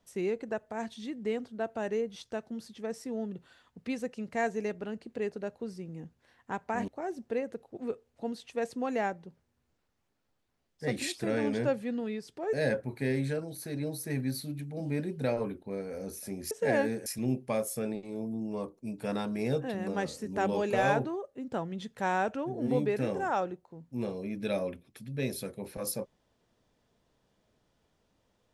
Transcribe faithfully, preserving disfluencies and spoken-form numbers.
seca e da parte de dentro da parede está como se tivesse úmido. O piso aqui em casa, ele é branco e preto da cozinha. A parte quase preta, co- como se tivesse molhado. É Só que não sei de estranho, onde está né? vindo isso. Pois É, porque aí já não seria um serviço de bombeiro hidráulico, é, assim, é, é, se não passa nenhum encanamento é, mas na, se no está local, molhado, então me indicaram um bombeiro então, hidráulico. não, hidráulico, tudo bem, só que eu faço a